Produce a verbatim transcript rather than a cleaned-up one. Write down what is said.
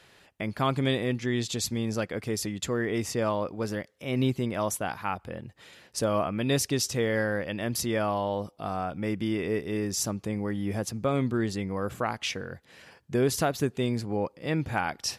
And concomitant injuries just means like, okay, so you tore your A C L. Was there anything else that happened? So a meniscus tear, an M C L, uh, maybe it is something where you had some bone bruising or a fracture. Those types of things will impact